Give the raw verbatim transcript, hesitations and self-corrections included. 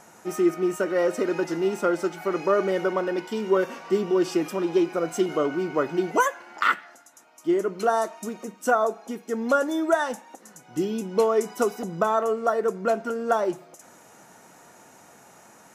You see, it's me, sucker ass hater, bitch, your knees hurt, searching for the Birdman, but my name is keyword, D-boy shit, twenty-eighth on the T-bird, we work, need work, ah! Get a black, we can talk, if your money right, D-boy, toasted bottle, light a blunt to life.